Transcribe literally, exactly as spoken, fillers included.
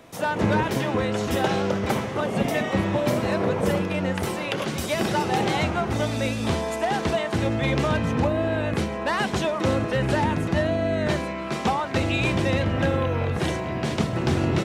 Son graduation was a nickel bullet for taking his seat. Yes, all that anger from me. Still things could be much worse. Natural disasters on the evening news.